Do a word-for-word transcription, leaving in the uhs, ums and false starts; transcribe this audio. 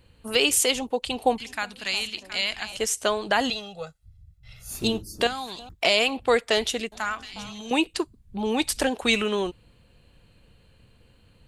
talvez seja um pouquinho complicado para ele é a questão da língua. Sim, sim. Então, é importante ele estar muito, muito tranquilo no